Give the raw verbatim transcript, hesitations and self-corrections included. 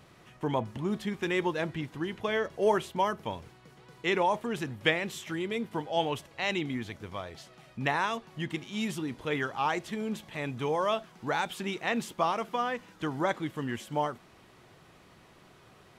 from a Bluetooth-enabled M P three player or smartphone. It offers advanced streaming from almost any music device. Now, you can easily play your iTunes, Pandora, Rhapsody, and Spotify directly from your smartphone.